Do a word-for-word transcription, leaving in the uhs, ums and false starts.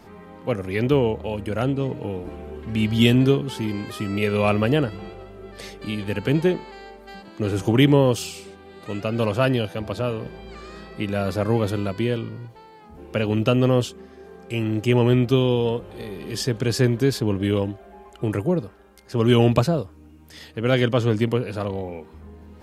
bueno, riendo o llorando o viviendo sin, sin miedo al mañana. Y de repente nos descubrimos, contando los años que han pasado y las arrugas en la piel, preguntándonos en qué momento ese presente se volvió un recuerdo, se volvió un pasado. Es verdad que el paso del tiempo es algo